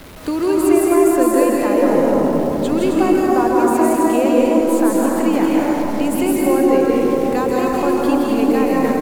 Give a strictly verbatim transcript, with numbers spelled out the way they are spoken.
ᱛᱩᱨᱩᱭ ᱥᱮᱨᱢᱟ ᱥᱟᱹᱜᱟᱹᱭ ᱛᱟᱭᱚᱢ ᱡᱩᱨᱤᱼᱯᱟᱹᱨᱤ ᱵᱟᱨᱜᱮᱥᱟᱭ ᱜᱮᱞ ᱯᱩᱱ ᱥᱟᱹᱦᱤᱛ ᱨᱮᱭᱟᱜ ᱰᱤᱥᱮᱢᱵᱚᱨ ᱨᱮ ᱜᱟᱛᱮ ᱠᱷᱚᱱ ᱠᱤᱱ ᱵᱷᱮᱜᱟᱨ ᱮᱱᱟ ᱾